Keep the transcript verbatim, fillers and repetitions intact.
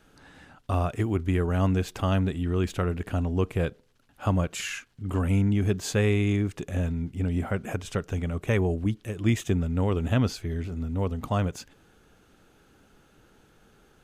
uh, it would be around this time that you really started to kind of look at how much grain you had saved, and you know you had, had to start thinking, okay, well, we at least in the northern hemispheres, in the northern climates,